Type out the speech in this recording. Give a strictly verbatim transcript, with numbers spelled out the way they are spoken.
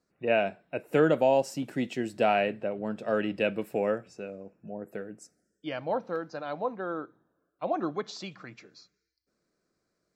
Yeah, a third of all sea creatures died that weren't already dead before, so more thirds. Yeah, more thirds, and I wonder, I wonder which sea creatures.